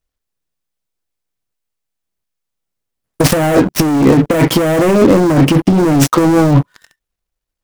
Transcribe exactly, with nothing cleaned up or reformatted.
O sea, sí, el traquear el, el marketing es como